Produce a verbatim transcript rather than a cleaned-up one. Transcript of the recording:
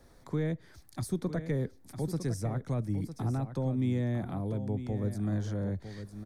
A sú to také v podstate základy anatómie, alebo povedzme, že